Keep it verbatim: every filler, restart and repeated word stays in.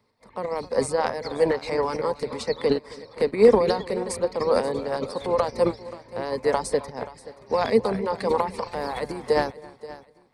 تقرب الزائر من الحيوانات بشكل كبير، ولكن نسبة الخطورة تم دراستها. وأيضا هناك مرافق عديدة